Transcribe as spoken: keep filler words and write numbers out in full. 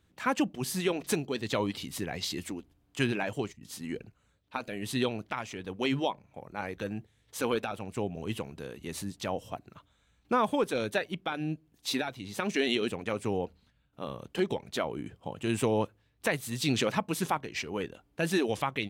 他就不是用正规的教育体制来协助，就是来获取资源，他等于是用大学的威望哦来跟社会大众做某一种的也是交换啦。那或者在一般其他体系，商学院也有一种叫做呃推广教育哦，就是说在职进修，它不是发给学位的，但是我发给